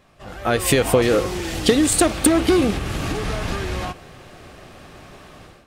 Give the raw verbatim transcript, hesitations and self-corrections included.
I fear for you. Can you stop talking?